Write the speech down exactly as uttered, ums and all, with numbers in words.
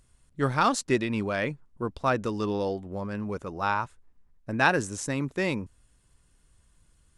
"Your house did anyway," replied the little old woman with a laugh, "and that is the same thing."